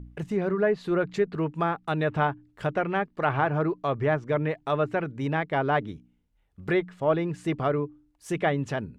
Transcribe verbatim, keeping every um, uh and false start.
विद्यार्थीहरूलाई सुरक्षित रूपमा अन्यथा खतरनाक प्रहारहरू अभ्यास गर्ने अवसर दिनाका लागि ब्रेक फलिङ सिपहरू सिकाइन्छन्।